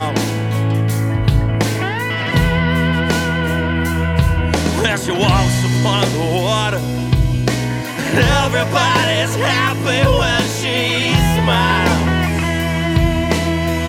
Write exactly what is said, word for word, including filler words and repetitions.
As she walks upon the water, everybody's happy when she smiles.